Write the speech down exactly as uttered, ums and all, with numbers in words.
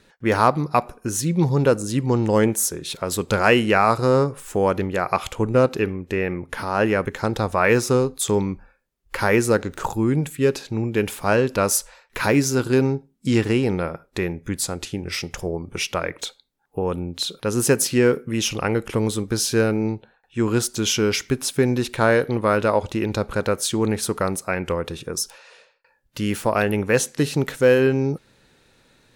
Wir haben ab siebenhundertsiebenundneunzig, also drei Jahre vor dem Jahr achthundert, in dem Karl ja bekannterweise zum Kaiser gekrönt wird, nun den Fall, dass Kaiserin Irene den byzantinischen Thron besteigt. Und das ist jetzt hier, wie schon angeklungen, so ein bisschen juristische Spitzfindigkeiten, weil da auch die Interpretation nicht so ganz eindeutig ist. Die vor allen Dingen westlichen Quellen